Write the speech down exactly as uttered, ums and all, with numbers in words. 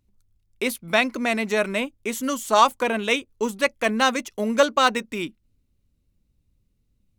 ਇਸ bank manager ਨੇ ਇਸ ਨੂੰ ਸਾਫ਼ ਕਰਨ ਲਈ ਉਸ ਦੇ ਕੰਨਾਂ ਵਿੱਚ ਉਂਗਲ ਪਾ ਦਿੱਤੀ।